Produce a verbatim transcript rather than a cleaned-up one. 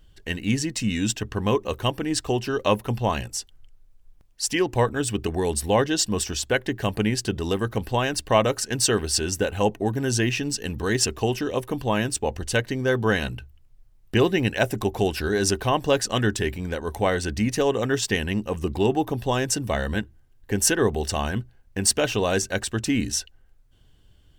and easy to use to promote a company's culture of compliance. Stihl partners with the world's largest, most respected companies to deliver compliance products and services that help organizations embrace a culture of compliance while protecting their brand. Building an ethical culture is a complex undertaking that requires a detailed understanding of the global compliance environment, considerable time, and specialized expertise.